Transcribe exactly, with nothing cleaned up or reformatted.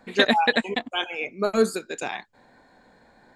dry and sunny most of the time.